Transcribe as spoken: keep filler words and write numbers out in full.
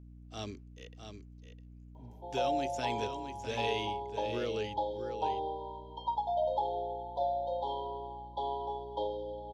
Um, um, the only thing that only thing they, they really, really